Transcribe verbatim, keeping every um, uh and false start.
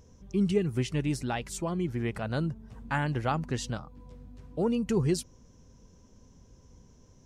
Indian visionaries like Swami Vivekananda and Ramakrishna. Owing to his